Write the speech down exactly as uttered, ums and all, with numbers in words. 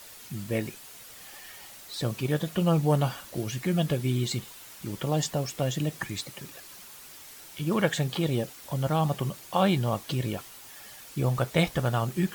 veli. Se on kirjoitettu noin vuonna kuusikymmentäviisi juutalaistaustaisille kristityille. Juudeksen kirje on Raamatun ainoa kirja, jonka tehtävänä on